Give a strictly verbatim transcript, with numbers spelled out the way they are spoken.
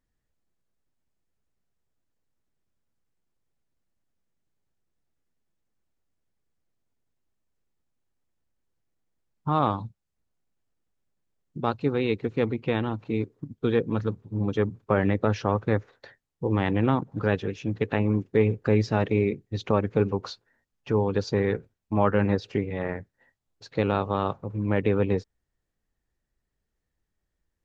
हाँ, बाकी वही है, क्योंकि अभी क्या है ना कि तुझे मतलब मुझे पढ़ने का शौक है, तो मैंने ना ग्रेजुएशन के टाइम पे कई सारी हिस्टोरिकल बुक्स, जो जैसे मॉडर्न हिस्ट्री है, उसके अलावा मेडिवल